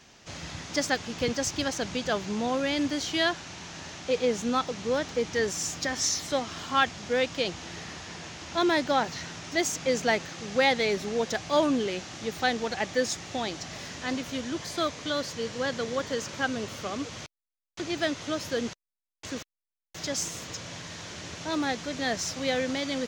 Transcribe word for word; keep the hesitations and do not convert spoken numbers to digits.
Just like you can just give us a bit of more rain this year. It is not good. It is just so heartbreaking. Oh my God. This is like where there is water only. You find water at this point. And if you look so closely where the water is coming from, even close to just, oh my goodness, we are remaining with